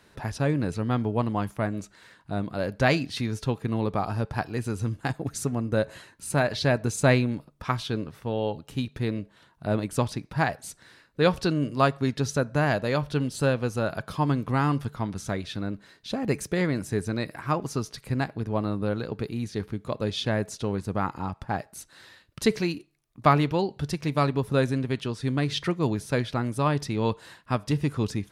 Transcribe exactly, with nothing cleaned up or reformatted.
pet owners. I remember one of my friends um, at a date, she was talking all about her pet lizards and met with someone that shared the same passion for keeping um, exotic pets. They often, like we just said there, they often serve as a, a common ground for conversation and shared experiences, and it helps us to connect with one another a little bit easier if we've got those shared stories about our pets. Particularly valuable, particularly valuable for those individuals who may struggle with social anxiety or have difficulty